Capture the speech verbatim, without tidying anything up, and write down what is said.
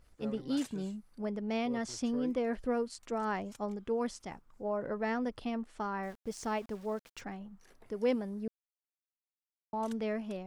In the evening, when the men are singing their throats dry on the doorstep or around the campfire beside the work train, the women warm their hair.